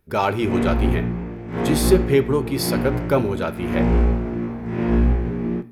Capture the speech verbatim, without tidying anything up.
گاڑھی ہو جاتی ہیں، جس سے پھیپھڑوں کی سکت کم ہو جاتی ہے۔